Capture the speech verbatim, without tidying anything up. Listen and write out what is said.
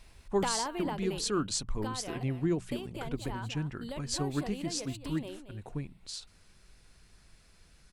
Of course, it would be absurd to suppose that any real feeling could have been engendered by so ridiculously brief an acquaintance.